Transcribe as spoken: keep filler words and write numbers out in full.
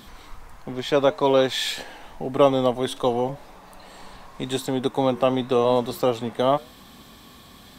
Wysiada koleś ubrany na wojskowo. Idzie z tymi dokumentami do, do strażnika.